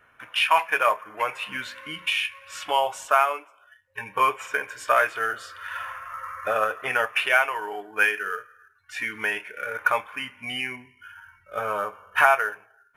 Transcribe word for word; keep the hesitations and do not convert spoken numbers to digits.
to chop it up. We want to use each small sound in both synthesizers uh, in our piano roll later to make a complete new uh, pattern